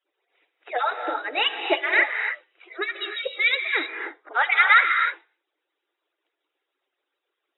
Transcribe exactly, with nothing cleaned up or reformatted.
ちょっとお姉ちゃん、つまみ食いするな。ほら。